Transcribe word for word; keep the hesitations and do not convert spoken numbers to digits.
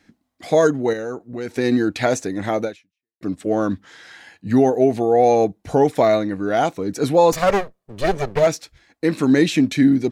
hardware within your testing and how that should inform your overall profiling of your athletes, as well as how to give the best information to the